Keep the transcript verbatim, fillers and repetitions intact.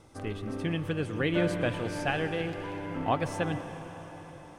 Stations, tune in for this radio special Saturday, August seventh.